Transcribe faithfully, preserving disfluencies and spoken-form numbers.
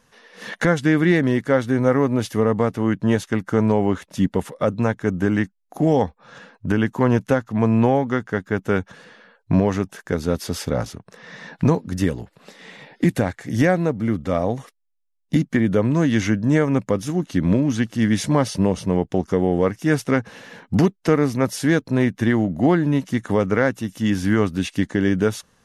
Каждое время и каждая народность вырабатывают несколько новых типов, однако далеко, далеко не так много, как это может казаться сразу. Но к делу. Итак, я наблюдал, и передо мной ежедневно под звуки музыки весьма сносного полкового оркестра, будто разноцветные треугольники, квадратики и звездочки калейдоскопа,